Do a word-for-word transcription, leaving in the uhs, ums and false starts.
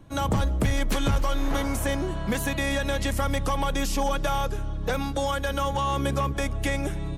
No bad people a gun bring sin. Me see the energy from me come on the show, dog. Them boy they know want me go big king.